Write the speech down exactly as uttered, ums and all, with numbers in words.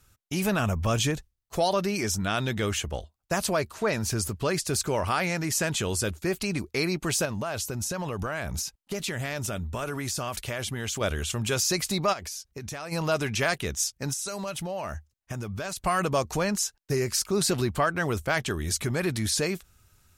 Even on a budget, quality is non-negotiable. That's why Quince is the place to score high-end essentials at fifty to eighty percent less than similar brands. Get your hands on buttery soft cashmere sweaters from just sixty bucks, Italian leather jackets, and so much more. And the best part about Quince, they exclusively partner with factories committed to safe,